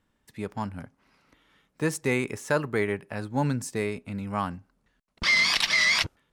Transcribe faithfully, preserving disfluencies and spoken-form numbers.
be upon her. This day is celebrated as Women's Day in Iran.